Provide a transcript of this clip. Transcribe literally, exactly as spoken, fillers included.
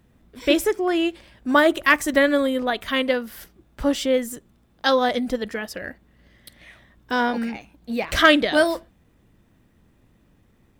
Basically, Mike accidentally, like, kind of pushes Ella into the dresser. Um, okay. Yeah. Kind of. Well,